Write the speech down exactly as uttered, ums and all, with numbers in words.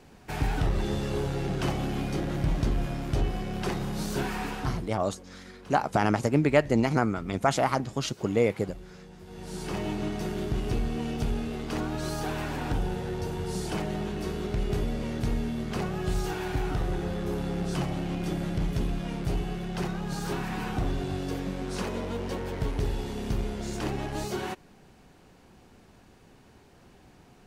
ليها اصلا. لا فاحنا محتاجين بجد ان احنا ما ينفعش اي حد يخش الكليه كده.